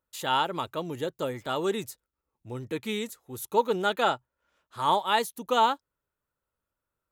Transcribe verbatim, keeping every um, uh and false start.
शार म्हाका म्हज्या तळटावरीच, म्हणटकीच हुस्को करनाका, हांव आयज तुका